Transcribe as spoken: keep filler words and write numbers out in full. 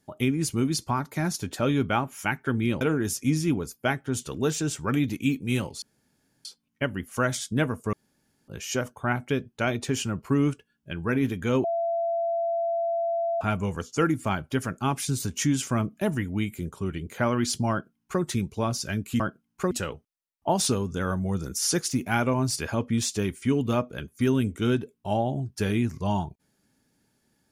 eighties Movies podcast to tell you about Factor Meals. Better is easy with Factor's delicious, ready-to-eat meals. Every fresh, never frozen, is chef-crafted, dietitian-approved, and ready to go. Have over thirty-five different options to choose from every week, including Calorie Smart, Protein Plus, and Keto Proto. Also, there are more than sixty add-ons to help you stay fueled up and feeling good all day long.